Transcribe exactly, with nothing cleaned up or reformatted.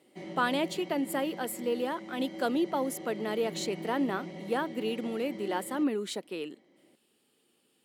पाण्याची टंचाई असलेल्या आणि कमी पाऊस पडणाऱ्या क्षेत्रांना या ग्रीडमुळे दिलासा मिळू शकेल.